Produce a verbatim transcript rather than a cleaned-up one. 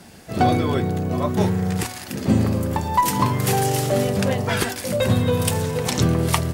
¿Dónde voy? ¿Abajo?